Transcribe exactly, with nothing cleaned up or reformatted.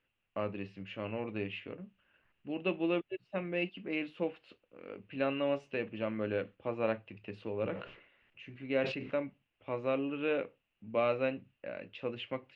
adresim. Şu an orada yaşıyorum. Burada bulabilirsem belki bir Airsoft e, planlaması da yapacağım böyle pazar aktivitesi olarak. Çünkü gerçekten pazarları bazen e, çalışmak